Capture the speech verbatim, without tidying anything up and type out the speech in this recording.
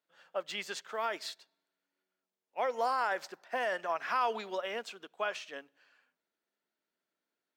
of Jesus Christ. Our lives depend on how we will answer the question,